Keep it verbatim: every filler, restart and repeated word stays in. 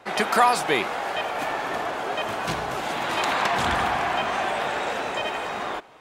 To Crosby.